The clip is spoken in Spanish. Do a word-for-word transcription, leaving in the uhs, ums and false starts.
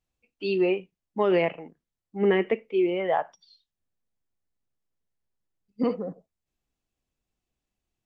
Detective moderna, una detective de datos.